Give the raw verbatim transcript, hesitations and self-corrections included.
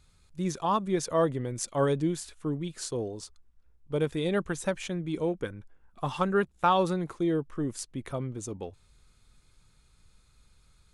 These obvious arguments are adduced for weak souls, but if the inner perception be opened, a hundred thousand clear proofs become visible.